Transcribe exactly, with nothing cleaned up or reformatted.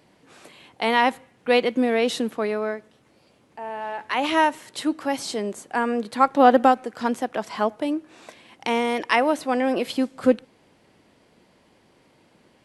And I have great admiration for your work. Uh, I have two questions. Um, you talked a lot about the concept of helping, and I was wondering if you could